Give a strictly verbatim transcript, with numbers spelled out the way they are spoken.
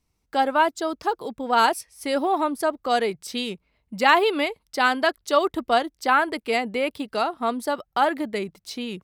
करवा चौथक उपवास सेहो हमसब करैत छी जाहिमे चाँदक चौठ पर चाँदकेँ देखि कऽ हमसब अर्घ दैत छी।